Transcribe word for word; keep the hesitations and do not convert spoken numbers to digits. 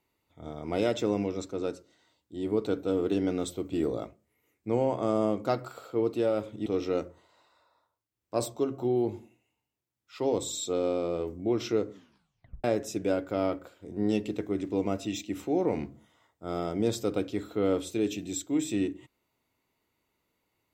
маячило, можно сказать. И вот это время наступило. Но как вот я и тоже, поскольку ШОС больше считает себя как некий такой дипломатический форум, место таких встреч и дискуссий,